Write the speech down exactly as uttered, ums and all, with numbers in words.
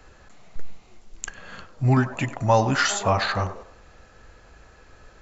мультик малыш саша